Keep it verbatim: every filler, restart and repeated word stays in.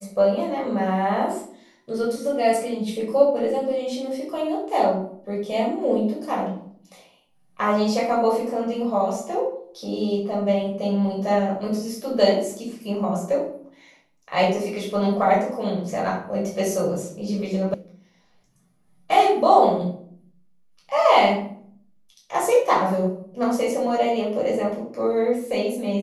Espanha, né? Mas nos outros lugares que a gente ficou, por exemplo, a gente não ficou em hotel, porque é muito caro. A gente acabou ficando em hostel, que também tem muita, muitos estudantes que ficam em hostel. Aí tu fica, tipo, num quarto com, sei lá, oito pessoas e divide no... É bom, é aceitável. Não sei se eu moraria, por exemplo, por seis meses.